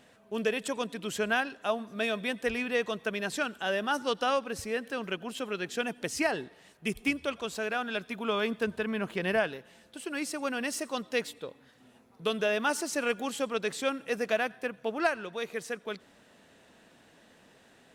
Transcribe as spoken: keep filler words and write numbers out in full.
un derecho constitucional a un medio ambiente libre de contaminación, además dotado, presidente, de un recurso de protección especial, distinto al consagrado en el artículo veinte en términos generales. Entonces uno dice, bueno, en ese contexto, donde además ese recurso de protección es de carácter popular, lo puede ejercer cualquier